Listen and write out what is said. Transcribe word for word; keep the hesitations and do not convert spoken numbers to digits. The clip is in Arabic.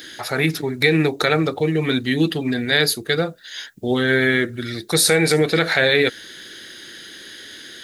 العفاريت والجن والكلام ده كله من البيوت ومن الناس وكده. والقصة يعني زي ما قلت لك حقيقية.